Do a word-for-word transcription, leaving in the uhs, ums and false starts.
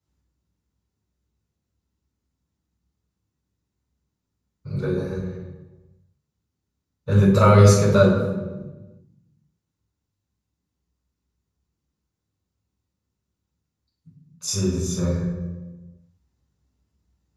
El de, el de Travis, ¿qué tal? Sí, sí, sí.